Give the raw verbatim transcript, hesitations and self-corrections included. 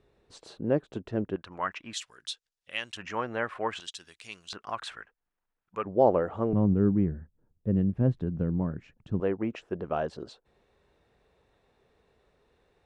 next attempted to march eastwards, and to join their forces to the king's at Oxford. But Waller hung on their rear, and infested their march till they reached the Devizes.